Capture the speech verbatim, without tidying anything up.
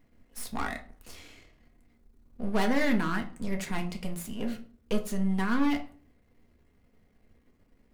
smart. Whether or not you're trying to conceive, it's not